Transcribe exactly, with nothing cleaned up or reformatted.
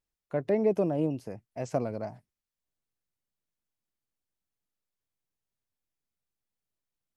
कटेंगे तो नहीं उनसे, ऐसा लग रहा है।